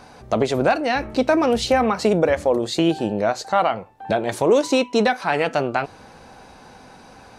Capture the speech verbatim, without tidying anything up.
Tapi sebenarnya kita manusia masih berevolusi hingga sekarang. Dan evolusi tidak hanya tentang